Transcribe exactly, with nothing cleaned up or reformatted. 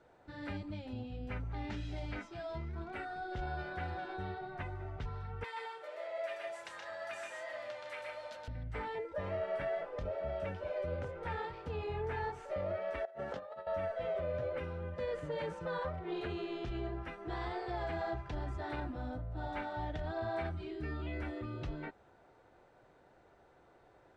My name and place your heart. Then it's time. And when we kiss, I hear us symphony. This is for real, my love, 'cause I'm a part of you.